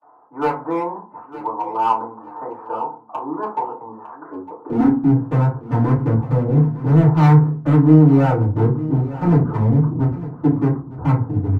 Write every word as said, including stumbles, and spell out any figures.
You have been, if you will allow me to say so, a little indiscreet. To make yourself almost at home, warehouse every reality in chemicals with secret passages.